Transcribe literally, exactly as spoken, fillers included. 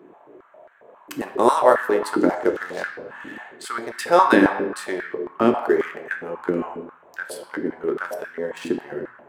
Yeah, a lot of our fleets are back up here now. So we can tell them to upgrade, and they'll go, that's, they're going to go, that's the nearest shipyard.